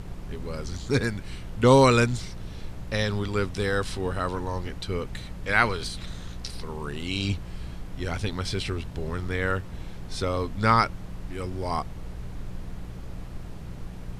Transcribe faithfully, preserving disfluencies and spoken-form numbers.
it was, in New Orleans, and we lived there for however long it took. And I was three. Yeah, I think my sister was born there, so not a lot